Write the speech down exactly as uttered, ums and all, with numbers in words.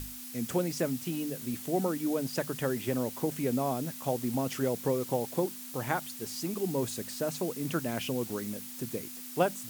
In twenty seventeen, the former U N Secretary General Kofi Annan called the Montreal Protocol, quote, perhaps the single most successful international agreement to date. Let's